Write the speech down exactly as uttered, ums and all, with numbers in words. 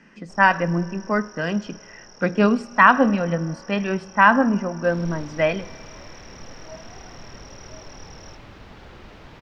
sabe, é muito importante, porque eu estava me olhando no espelho, eu estava me julgando mais velha.